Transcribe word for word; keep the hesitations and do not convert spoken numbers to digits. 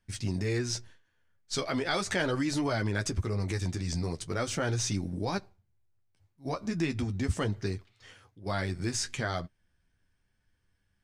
fifteen days. So, I mean, I was kind of reason why, I mean, I typically don't get into these notes, but I was trying to see what, what did they do differently why this cab